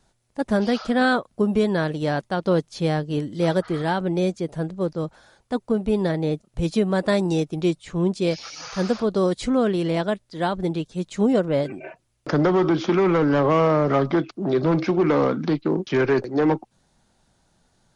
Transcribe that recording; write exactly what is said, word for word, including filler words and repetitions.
다 단다 키라 군비나리아 따도 지역이 레가디라브네 제 단도보도 딱 군비나네 배주마다니 딘데 중제 단도보도 출로리 레가디라브딘데 개 중요해 단도보도 출로라 레가 라게 니돈 주고라 레교 제레 냐마